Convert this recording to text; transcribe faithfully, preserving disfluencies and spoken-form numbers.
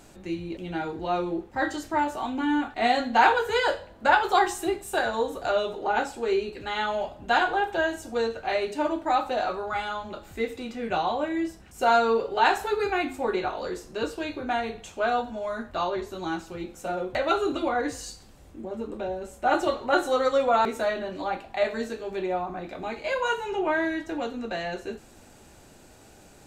The, you know, low purchase price on that. And that was it. That was our six sales of last week. Now, that left us with a total profit of around fifty-two dollars. So last week we made forty dollars. This week we made twelve more dollars than last week. So it wasn't the worst. Wasn't the best. That's what that's literally what I be saying in like every single video I make. I'm like, it wasn't the worst, it wasn't the best. It's